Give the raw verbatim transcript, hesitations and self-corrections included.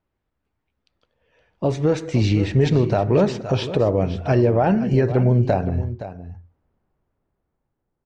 Els vestigis més notables es troben a llevant i a tramuntana.